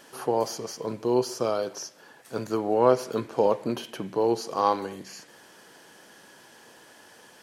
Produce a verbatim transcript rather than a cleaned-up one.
forces on both sides, and the war is important to both armies.